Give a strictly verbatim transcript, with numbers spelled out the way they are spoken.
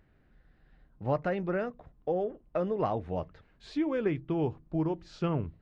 votar em branco ou anular o voto. Se o eleitor, por opção,